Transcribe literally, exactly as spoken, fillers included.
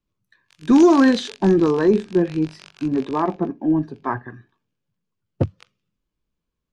Doel is om de leefbaarheid yn de doarpen oan te pakken.